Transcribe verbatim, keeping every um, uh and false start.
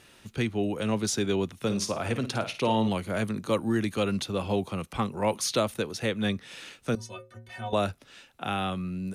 of people, and obviously there were the things that I haven't touched on, like I haven't got really got into the whole kind of punk rock stuff that was happening, things like Propeller, um,